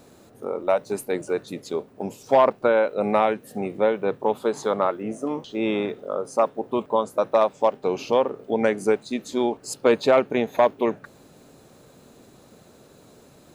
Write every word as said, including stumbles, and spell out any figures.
la acest exercițiu. Un foarte înalt nivel de profesionalism și s-a putut constata foarte ușor un exercițiu special prin faptul că